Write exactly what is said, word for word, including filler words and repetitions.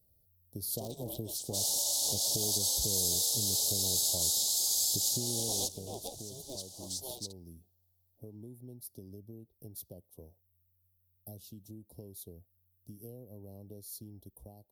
The sight of her struck a chord of terror in the colonel's heart. The jeweler advanced toward Audrey slowly, her movements deliberate and spectral. As she drew closer, the air around us seemed to crack